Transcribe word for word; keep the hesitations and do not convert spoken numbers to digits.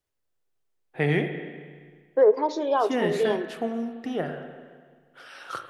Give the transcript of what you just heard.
嘿，对，它是要健身充电。充电，